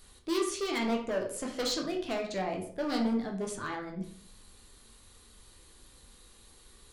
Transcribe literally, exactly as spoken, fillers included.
These few anecdotes sufficiently characterize the women of this island.